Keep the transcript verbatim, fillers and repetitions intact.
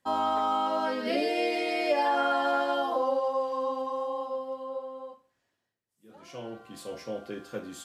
Il y a des chants qui sont chantés traditionnellement.